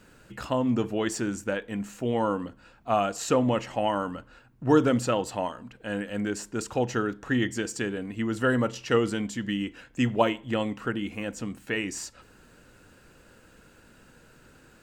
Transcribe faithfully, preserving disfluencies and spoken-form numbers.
become the voices that inform uh, so much harm were themselves harmed. And, and this this culture pre-existed, and he was very much chosen to be the white, young, pretty, handsome face.